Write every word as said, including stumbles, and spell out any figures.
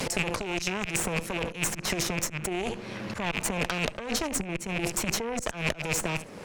to the closure of the Saint Philip Institution today, prompting an urgent meeting with teachers and other staff